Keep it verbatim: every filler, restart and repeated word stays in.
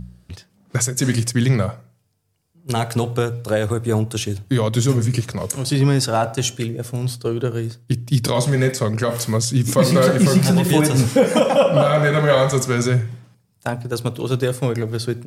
Das seid ihr wirklich Zwilling, ne? Nein, knappe dreieinhalb Jahre Unterschied. Ja, das ist aber wirklich knapp. Was ist immer das Ratespiel, wer von uns der Ältere ist? Ich, ich traue es mir nicht sagen, glaubt mir. Ich fange da... Ich fang, Nein, nicht einmal ansatzweise. Danke, dass wir da sein dürfen, aber ich glaube, wir sollten